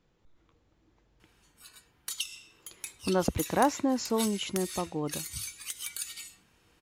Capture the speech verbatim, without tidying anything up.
У нас прекрасная солнечная погода.